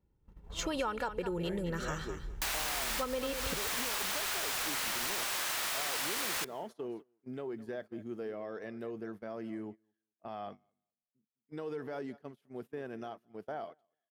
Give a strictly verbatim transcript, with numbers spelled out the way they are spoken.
ช่วยย้อนกลับไปดูนิดนึงนะคะว่าไม่ได้ผิดwomen can also know exactly who they are and know their value um, know their value comes from within and not from without